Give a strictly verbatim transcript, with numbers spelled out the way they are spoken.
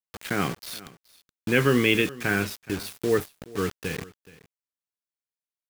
Fouts never made it past his fourth birthday.